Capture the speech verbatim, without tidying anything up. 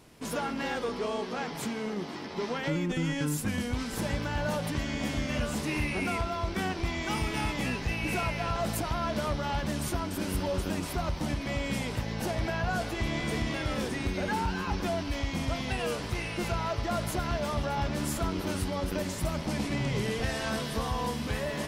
I never go back to the way they used to say melodies. I no longer need, no longer need. Cause I got tired of writing songs and supposed they stuck with me. Say melodies. I no longer need, cause I've got tired of writing songs and supposed they stuck with me. And for me